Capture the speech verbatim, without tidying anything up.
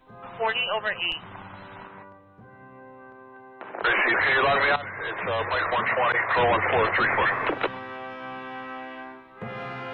forty over eight. Hey, Chief, can you log me on? It's uh, Mike one twenty, four one four three four.